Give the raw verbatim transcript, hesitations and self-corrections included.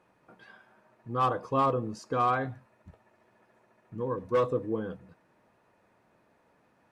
Not a cloud in the sky, nor a breath of wind.